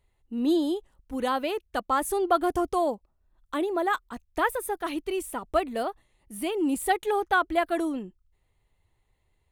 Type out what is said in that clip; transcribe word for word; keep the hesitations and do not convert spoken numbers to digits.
मी पुरावे तपासून बघत होतो आणि मला आत्ताच असं काहीतरी सापडलं जे निसटलं होतं आपल्याकडून.